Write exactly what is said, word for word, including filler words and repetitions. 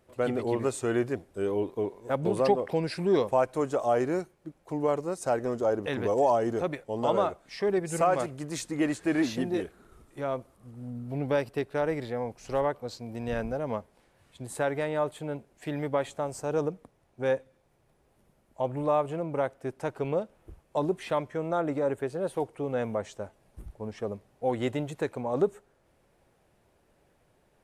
Ben gibi de orada gibi. söyledim. E, o, o, ya bu Ozan çok da, konuşuluyor. Fatih Hoca ayrı bir kulvarda, Sergen Hoca ayrı bir Elbette. kulvar. O ayrı. Tabii. Onlar ama ayrı. şöyle bir durum Sadece var. Sadece gidişli gelişleri şimdi, gibi. Ya bunu belki tekrara gireceğim ama kusura bakmasın dinleyenler ama şimdi Sergen Yalçın'ın filmi baştan saralım ve Abdullah Avcı'nın bıraktığı takımı alıp Şampiyonlar Ligi arifesine soktuğunu en başta konuşalım. O yedinci takımı alıp